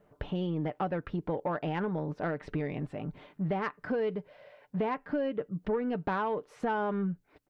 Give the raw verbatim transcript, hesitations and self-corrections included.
pain that other people or animals are experiencing. That could that could bring about some